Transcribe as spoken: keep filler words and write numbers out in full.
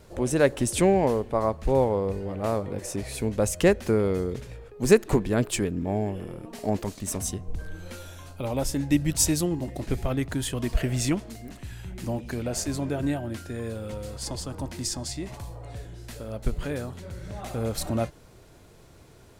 Poser la question euh, par rapport euh, voilà, à la section de basket. Euh, vous êtes combien actuellement euh, en tant que licencié ? Alors là, c'est le début de saison, donc on peut parler que sur des prévisions. Donc euh, la saison dernière, on était euh, cent cinquante licenciés, euh, à peu près, hein, euh, parce qu'on a